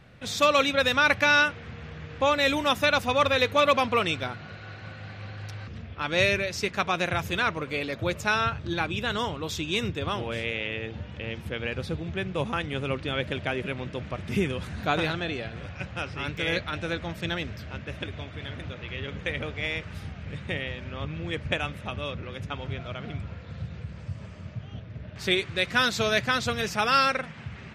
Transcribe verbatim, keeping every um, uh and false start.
Solo libre de marca. Pone el uno a cero a favor del cuadro Pamplónica. A ver si es capaz de reaccionar, porque le cuesta la vida, no, lo siguiente, vamos. Pues en febrero se cumplen dos años de la última vez que el Cádiz remontó un partido. Cádiz-Almería, antes, que, de, antes del confinamiento. Antes del confinamiento, así que yo creo que eh, no es muy esperanzador lo que estamos viendo ahora mismo. Sí, descanso, descanso en el Sadar.